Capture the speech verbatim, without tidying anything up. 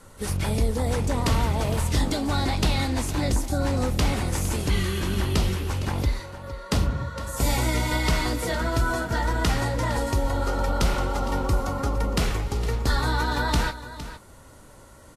This paradise, don't wanna end this blissful fantasy. Sent over low.